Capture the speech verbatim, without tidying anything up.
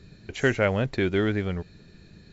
The church I went to, there was even